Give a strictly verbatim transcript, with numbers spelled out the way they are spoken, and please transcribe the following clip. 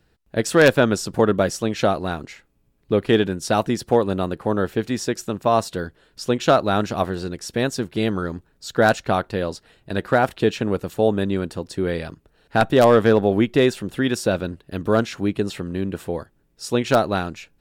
X-Ray F M is supported by Slingshot Lounge. Located in Southeast Portland on the corner of fifty-sixth and Foster, Slingshot Lounge offers an expansive game room, scratch cocktails, and a craft kitchen with a full menu until two a.m. Happy hour available weekdays from three to seven, and brunch weekends from noon to four. Slingshot Lounge,